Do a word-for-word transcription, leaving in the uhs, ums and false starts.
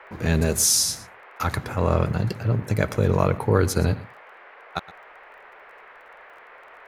and it's a cappella, and I, I don't think I played a lot of chords in it.